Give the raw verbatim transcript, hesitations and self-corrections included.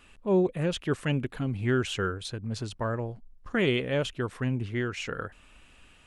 "Oh, ask your friend to come here, sir," said Missus Bartle. "Pray ask your friend here, sir."